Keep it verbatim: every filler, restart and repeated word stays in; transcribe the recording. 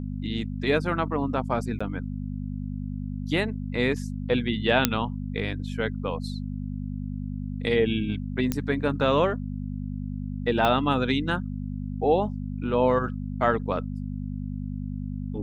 Y te voy a hacer una pregunta fácil también. ¿Quién es el villano en Shrek dos? ¿El príncipe encantador, el hada madrina o Lord Farquaad?